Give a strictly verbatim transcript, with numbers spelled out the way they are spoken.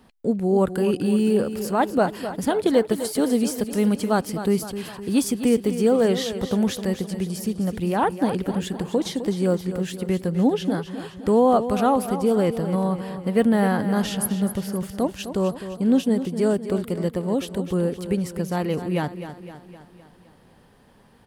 уборка и свадьба, на самом деле это все зависит от твоей мотивации. То есть, если ты это делаешь, потому что это тебе действительно приятно, или потому что ты хочешь это делать, или потому что тебе это нужно, то, пожалуйста, делай это. Но, наверное, наш основной посыл в том, что не нужно это делать только для того, чтобы тебе не сказали «уят».